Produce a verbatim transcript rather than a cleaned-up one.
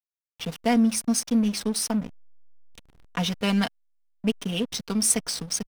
že v té místnosti nejsou sami. A že ten Mickey při tom sexu se